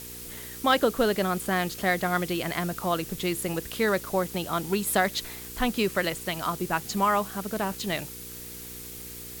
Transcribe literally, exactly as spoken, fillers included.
Michael Quilligan on sound, Claire Darmody and Emma Cawley producing, with Ciara Courtney on research. Thank you for listening. I'll be back tomorrow. Have a good afternoon.